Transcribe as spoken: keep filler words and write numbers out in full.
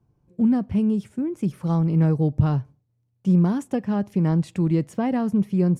Unabhängig fühlen sich Frauen in Europa. Die Mastercard Finanzstudie zweitausendvierundzwanzig